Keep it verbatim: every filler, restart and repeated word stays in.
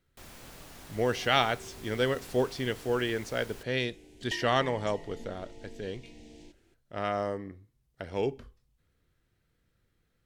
more shots. You know, they went fourteen of forty inside the paint. Deshaun will help with that, I think. Um, I hope.